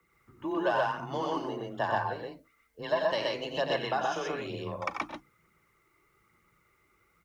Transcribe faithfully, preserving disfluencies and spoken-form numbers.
Dura monumentale e la tecnica del bassorilievo.